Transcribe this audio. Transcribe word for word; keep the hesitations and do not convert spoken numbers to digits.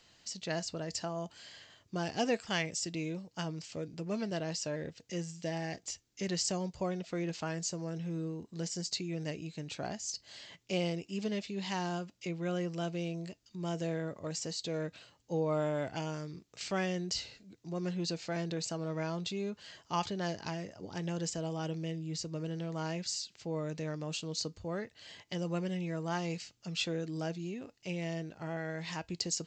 suggest, what I tell my other clients to do, um, for the women that I serve, is that it is so important for you to find someone who listens to you and that you can trust. And even if you have a really loving mother or sister or um, friend, woman who's a friend or someone around you, often I, I, I notice that a lot of men use the women in their lives for their emotional support. And the women in your life, I'm sure, love you and are happy to support